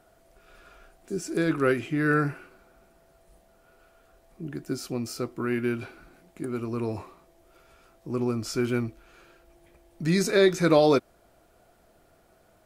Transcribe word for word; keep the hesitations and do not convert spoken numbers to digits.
This egg right here, we'll get this one separated, give it a little, a little incision. These eggs had all